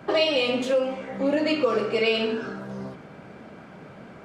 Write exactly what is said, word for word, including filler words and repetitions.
என்றும் உறுதி கொடுக்கிறேன்.